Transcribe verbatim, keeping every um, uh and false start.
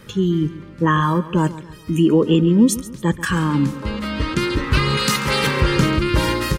ที่ ลาว ดอท วี โอ เอ นิวส์ ดอท คอม